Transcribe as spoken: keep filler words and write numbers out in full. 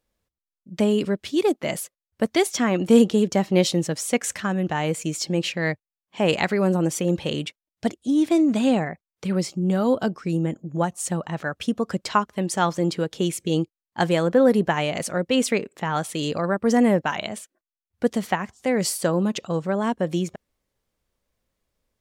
They repeated this, but this time they gave definitions of six common biases to make sure, hey, everyone's on the same page. But even there, there was no agreement whatsoever. People could talk themselves into a case being availability bias or base rate fallacy or representative bias. But the fact that there is so much overlap of these